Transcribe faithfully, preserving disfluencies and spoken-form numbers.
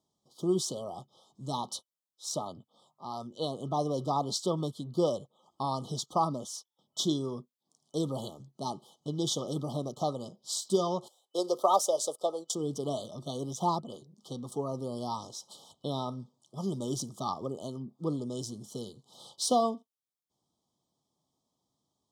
through Sarah, that son. Um, and, and by the way, God is still making good on his promise to Abraham, that initial Abrahamic covenant, still in the process of coming true today. Okay, it is happening, okay, before our very eyes. Um, what an amazing thought, what an, and what an amazing thing. So,